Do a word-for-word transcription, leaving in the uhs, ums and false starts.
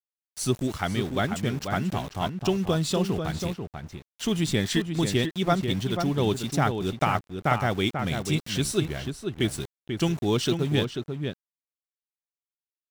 似乎还没有完全传导到终端销售环节。数据显示，目前一般品质的猪肉其价格大大概为每斤十四元。对此，中国社科院